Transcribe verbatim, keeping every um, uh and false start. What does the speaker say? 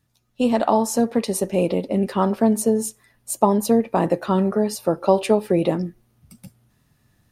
He had also participated in conferences sponsored by the Congress for Cultural Freedom.